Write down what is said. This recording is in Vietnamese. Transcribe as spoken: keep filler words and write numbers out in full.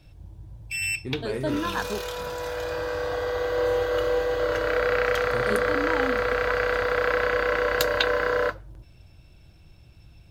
Cái lúc đấy sinh nó là thuộc tự sinh đó em.